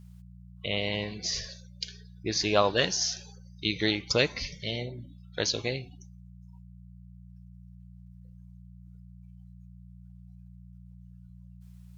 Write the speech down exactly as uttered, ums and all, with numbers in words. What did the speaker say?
and you see all this. You agree, click and press OK.